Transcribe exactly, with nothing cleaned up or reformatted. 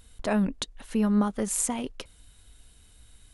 Don't, for your mother's sake.